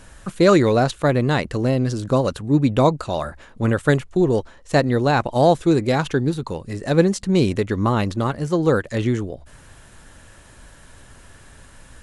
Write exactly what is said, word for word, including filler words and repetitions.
Her failure last Friday night to land Missus Gullett's ruby dog collar when her French poodle sat in your lap all through the Gaster musical is evidence to me that your mind's not as alert as usual.